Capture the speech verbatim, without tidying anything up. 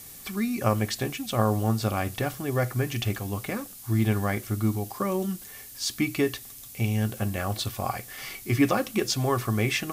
three um, extensions are ones that I definitely recommend you take a look at. Read and Write for Google Chrome, Speakit, and Announceify. If you'd like to get some more information